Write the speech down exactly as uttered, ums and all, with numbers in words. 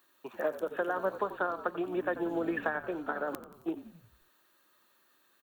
At salamat po sa pag-imbita niyo muli sa akin para